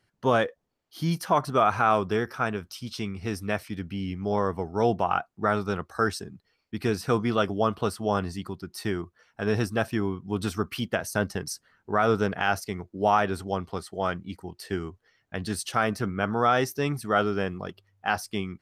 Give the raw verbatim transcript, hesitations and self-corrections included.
but he talks about how they're kind of teaching his nephew to be more of a robot rather than a person, because he'll be like one plus one is equal to two. And then his nephew will just repeat that sentence rather than asking, why does one plus one equal two? And just trying to memorize things rather than like asking